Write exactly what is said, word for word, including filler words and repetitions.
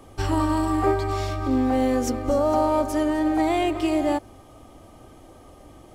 Heart invisible to the naked eye.